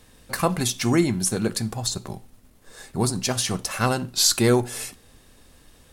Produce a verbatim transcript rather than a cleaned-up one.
accomplish dreams that looked impossible. It wasn't just your talent, skill.